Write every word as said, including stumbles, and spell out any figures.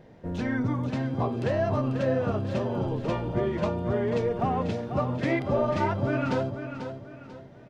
I'll never live, so don't be afraid of the people.